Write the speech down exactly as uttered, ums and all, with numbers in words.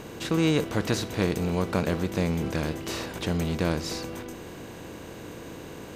Actually participate and work on everything that Germany does.